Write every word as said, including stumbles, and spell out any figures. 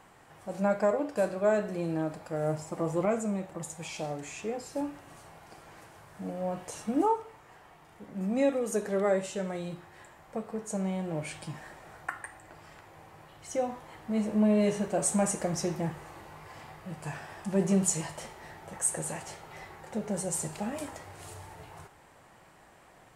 Одна короткая, другая длинная, такая с разрезами, просвещающаяся. Вот. Но в меру закрывающая мои покоцанные ножки. Все. Мы, мы это, с Масиком сегодня это, в один цвет, так сказать. Кто-то засыпает.